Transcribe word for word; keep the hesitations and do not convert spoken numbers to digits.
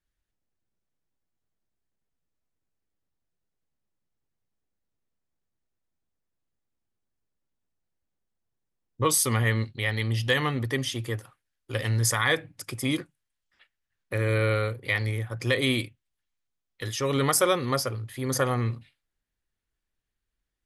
بص، ما هي يعني مش دايما بتمشي كده، لأن ساعات كتير آه يعني هتلاقي الشغل مثلا مثلا في مثلا